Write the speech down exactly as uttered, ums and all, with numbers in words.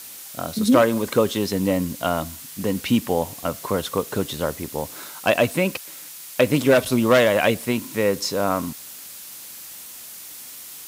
Uh, so mm-hmm. starting with coaches and then uh, then people. Of course, co- coaches are people. I, I think I think you're absolutely right. I, I think that um,